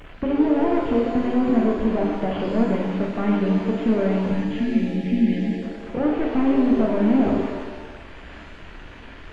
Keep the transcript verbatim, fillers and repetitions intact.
But in the latter case, the males never possess special organs for finding, securing, and choosing females, or for finding this other male.